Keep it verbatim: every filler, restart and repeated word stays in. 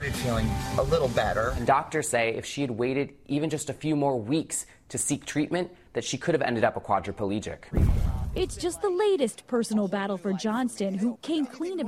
Feeling a little better. And doctors say if she had waited even just a few more weeks to seek treatment, that she could have ended up a quadriplegic. It's just the latest personal battle for Johnston, who came clean about